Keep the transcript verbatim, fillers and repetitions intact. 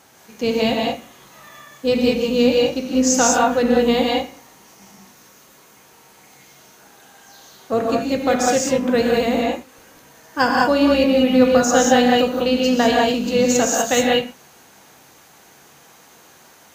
हैं। ये देखिए कितनी साफ बनी है और कितने पट से टूट रही है। आपको ये मेरी वीडियो पसंद आई तो प्लीज लाइक कीजिए, सब्सक्राइब